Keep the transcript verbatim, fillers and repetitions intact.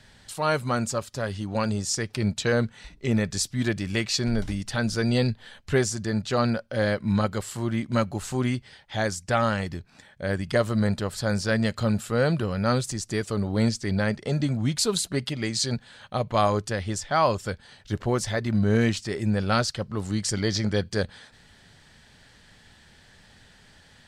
Five months after he won his second term in a disputed election, the Tanzanian President John uh, Magufuli, Magufuli has died. Uh, the government of Tanzania confirmed or announced his death on Wednesday night, ending weeks of speculation about uh, his health. Uh, reports had emerged in the last couple of weeks alleging that uh,